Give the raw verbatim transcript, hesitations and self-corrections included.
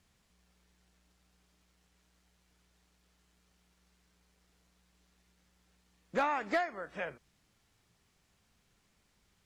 God gave her to me.